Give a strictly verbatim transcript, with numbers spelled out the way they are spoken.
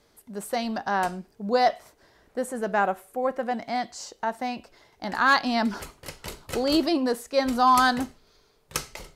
the same um, width. This is about a fourth of an inch, I think. And I am leaving the skins on